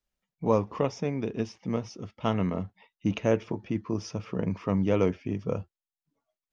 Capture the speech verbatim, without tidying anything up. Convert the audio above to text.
While crossing the Isthmus of Panama, he cared for people suffering from yellow fever.